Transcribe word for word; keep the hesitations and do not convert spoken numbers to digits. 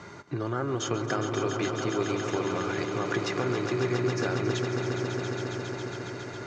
non hanno soltanto l'obiettivo di informare, ma principalmente di realizzare un